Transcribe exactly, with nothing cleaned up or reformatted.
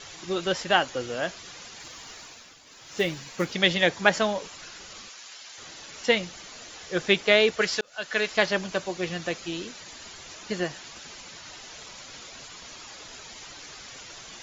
do, da cidade, estás a ver? Sim, porque imagina, começam... Sim, eu fiquei, por isso acredito que haja muita pouca gente aqui. Quer dizer...